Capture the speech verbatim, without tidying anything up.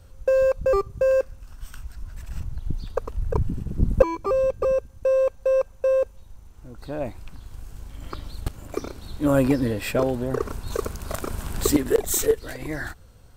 Okay. You want to get me the shovel there? See if it'd sit right here.